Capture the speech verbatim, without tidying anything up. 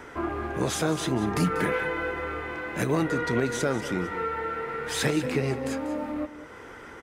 It was something deeper. I wanted to make something sacred,